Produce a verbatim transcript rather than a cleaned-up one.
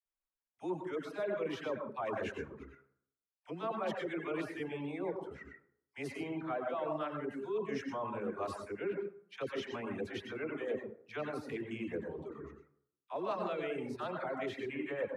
Bu göksel barışla paydaş olur. Bundan başka bir barış zemini yoktur. Mesih'in kalbe alınan lütfu düşmanlığı bastırır, çatışmayı yatıştırır ve canı sevgiyle doldurur. Allah'la ve insan kardeşleriyle